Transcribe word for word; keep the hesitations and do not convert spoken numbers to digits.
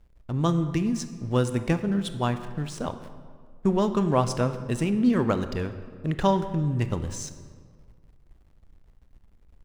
Among these was the governor's wife herself, who welcomed Rostov as a near relative and called him Nicholas.